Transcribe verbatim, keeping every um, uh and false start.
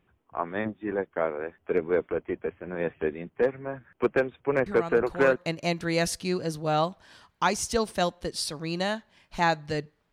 Amenziile care trebuie plătite să nu iese din termen. Putem spune că se lucrează. And Andreescu as well. I still felt that Serena had the